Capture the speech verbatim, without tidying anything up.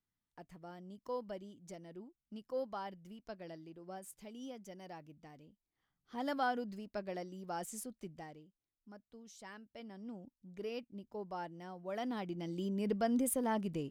ಅಥವಾ ನಿಕೋಬರಿ ಜನರು ನಿಕೋಬಾರ್ ದ್ವೀಪಗಳಲ್ಲಿರುವ ಸ್ಥಳೀಯ ಜನರಾಗಿದ್ದಾರೆ, ಹಲವಾರು ದ್ವೀಪಗಳಲ್ಲಿ ವಾಸಿಸುತ್ತಿದ್ದಾರೆ, ಮತ್ತು ಶಾಂಪೆನ್ ಅನ್ನು ಗ್ರೇಟ್ ನಿಕೋಬಾರ್‌ನ ಒಳನಾಡಿನಲ್ಲಿ ನಿರ್ಬಂಧಿಸಲಾಗಿದೆ.